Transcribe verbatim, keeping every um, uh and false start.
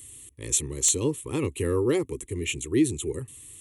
As for myself, I don't care a rap what the Commission's reasons were.